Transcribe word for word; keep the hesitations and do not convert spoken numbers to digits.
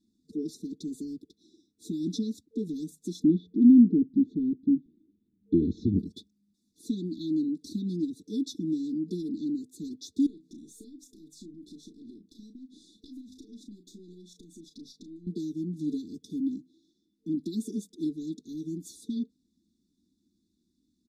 Großvater sagt, Freundschaft beweist sich nicht in den guten Vierten. Er findet. Von einem Coming-of-Age-Roman, der in einer Zeit spielt, die ich selbst als Jugendliche erlebt habe, erwarte ich natürlich, dass ich die Stimmen darin wiedererkenne. Und das ist Ewald Ahrens voll